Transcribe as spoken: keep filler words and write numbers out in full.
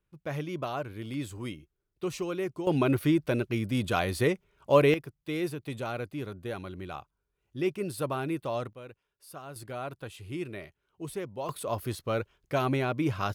پہلی بار ریلیز ہوئی تو شعلے کو منفی تنقیدی جائزے اور ایک تیز تجارتی ردعمل ملا، لیکن زبانی طور پر سازگار تشہیر نے اسے باکس آفس پر کامیابی حاصل